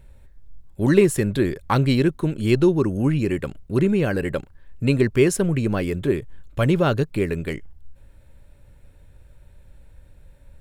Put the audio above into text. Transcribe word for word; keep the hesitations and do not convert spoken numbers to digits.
உள்ளே சென்று அங்கு இருக்கும் ஏதோ ஒரு ஊழியரிடம் உரிமையாளரிடம் நீங்கள் பேச முடியுமா என்று பணிவாகக் கேளுங்கள்.